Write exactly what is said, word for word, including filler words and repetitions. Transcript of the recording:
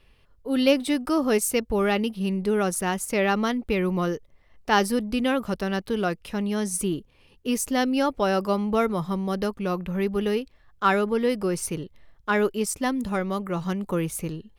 উল্লেখযোগ্য হৈছে পৌৰাণিক হিন্দু ৰজা চেৰামান পেৰুমল তাজুদ্দিনৰ ঘটনাটো লক্ষণীয় যি ইছলামীয় পয়গম্বৰ মহম্মদক লগ ধৰিবলৈ আৰৱলৈ গৈছিল আৰু ইছলাম ধৰ্ম গ্ৰহণ কৰিছিল।